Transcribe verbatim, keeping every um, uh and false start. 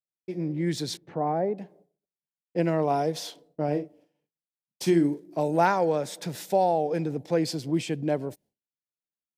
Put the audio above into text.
Satan uses pride in our lives, right, to allow us to fall into the places we should never fall.